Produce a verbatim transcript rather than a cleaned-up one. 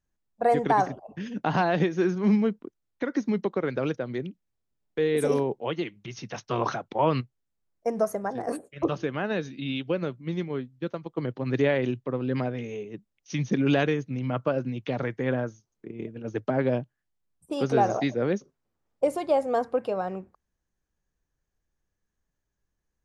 Yo creo que sí. Rentable. Ajá, es, es muy, creo que es muy poco rentable también, Sí, pero oye, visitas todo Japón. en dos Sí, semanas. en dos semanas y bueno, mínimo yo tampoco me pondría el problema de sin celulares, ni mapas, ni carreteras eh, de las de paga, Sí, cosas claro. así, ¿sabes? Eso ya es más porque van